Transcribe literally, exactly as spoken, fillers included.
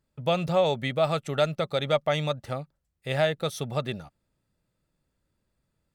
ନିର୍ବନ୍ଧ ଓ ବିବାହ ଚୂଡ଼ାନ୍ତ କରିବା ପାଇଁ ମଧ୍ୟ ଏହା ଏକ ଶୁଭ ଦିନ ।